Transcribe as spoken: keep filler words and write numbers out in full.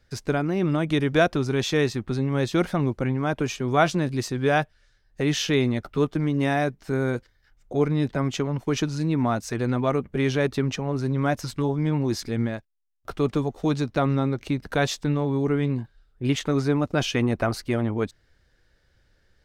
Со стороны многие ребята, возвращаясь и позанимаясь серфингом, принимают очень важное для себя решение. Кто-то меняет э, в корне там, чем он хочет заниматься, или наоборот приезжает тем, чем он занимается, с новыми мыслями. Кто-то выходит там на какие-то качественный новый уровень личных взаимоотношений там с кем-нибудь.